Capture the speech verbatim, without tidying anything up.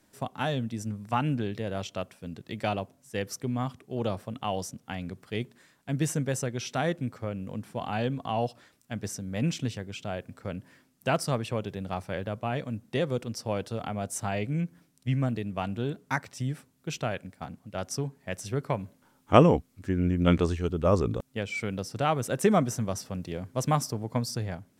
vor allem diesen Wandel, der da stattfindet, egal ob selbstgemacht oder von außen eingeprägt, ein bisschen besser gestalten können und vor allem auch ein bisschen menschlicher gestalten können. Dazu habe ich heute den Raphael dabei und der wird uns heute einmal zeigen, wie man den Wandel aktiv gestalten kann. Und dazu herzlich willkommen. Hallo, vielen lieben Dank, dass ich heute da bin. Ja, schön, dass du da bist. Erzähl mal ein bisschen was von dir. Was machst du? Wo kommst du her?